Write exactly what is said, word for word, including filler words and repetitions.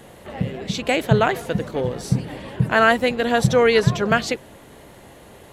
She gave her life for the cause, and I think that her story is dramatic.